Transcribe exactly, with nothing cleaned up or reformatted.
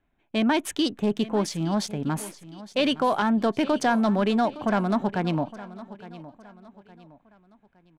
え毎月定期更新をしています。エリコ&ペコちゃんの森のコラムの他にも